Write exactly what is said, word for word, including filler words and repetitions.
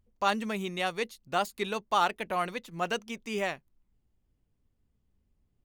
ਪੰਜ ਮਹੀਨਿਆਂ ਵਿੱਚ ਦਸ ਕਿਲੋ ਭਾਰ ਘਟਾਉਣ ਵਿੱਚ ਮਦਦ ਕੀਤੀ ਹੈ।